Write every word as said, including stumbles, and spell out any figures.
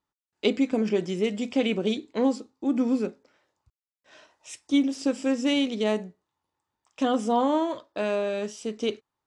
Et puis, comme je le disais, du calibri onze ou douze. Ce qu'il se faisait il y a quinze ans, euh, c'était